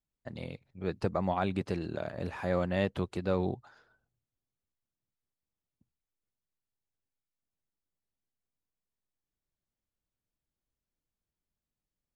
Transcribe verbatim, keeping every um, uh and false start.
يعني بتبقى معالجة ال- الحيوانات وكده و...